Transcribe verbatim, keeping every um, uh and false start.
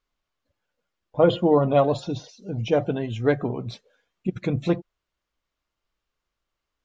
Post-war analysis of Japanese records give conflicting